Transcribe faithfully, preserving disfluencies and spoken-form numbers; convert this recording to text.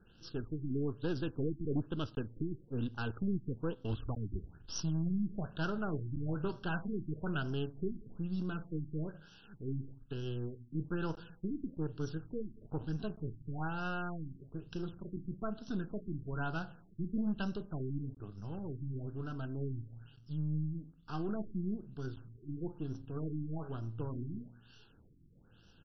Después de todo, pero gusta Master Chief, el Alfred se fue Osvaldo. Sí, sacaron a Osvaldo, casi le dio con la mente, sí, más mejor. Este, y pero, pues es que comentan que, está, que, que los participantes en esta temporada no tienen tanto talento, ¿no? De alguna manera. Y aún así, pues, digo que todavía aguantó, ¿no?